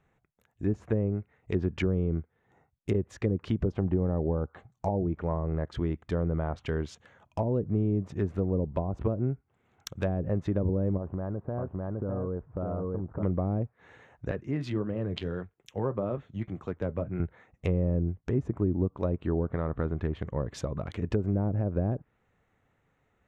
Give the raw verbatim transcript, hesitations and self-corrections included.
This thing is a dream. It's going to keep us from doing our work all week long next week during the Masters. All it needs is the little boss button that N C double A March Madness has. March Madness so if uh, so someone's coming by that is your manager or above, you can click that button and basically look like you're working on a presentation or Excel doc. It does not have that.